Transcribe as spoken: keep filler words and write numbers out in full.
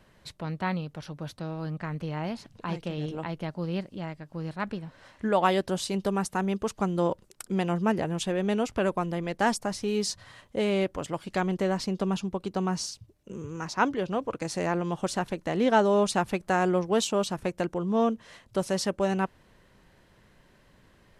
espontáneo y, por supuesto, en cantidades, hay, hay, que, que hay que acudir y hay que acudir rápido. Luego hay otros síntomas también, pues cuando, menos mal, ya no se ve menos, pero cuando hay metástasis, eh, pues lógicamente da síntomas un poquito más, más amplios, ¿no? Porque se, a lo mejor se afecta el hígado, se afecta los huesos, se afecta el pulmón, entonces se pueden